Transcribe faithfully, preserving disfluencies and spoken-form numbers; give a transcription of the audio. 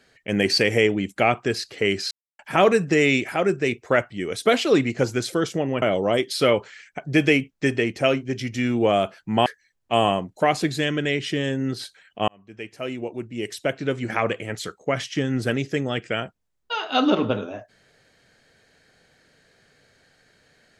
and they say, hey, we've got this case. How did they how did they prep you, especially because this first one went well, right? So did they did they tell you, did you do uh, mock um, cross-examinations? Um, did they tell you what would be expected of you, how to answer questions, anything like that? A little bit of that.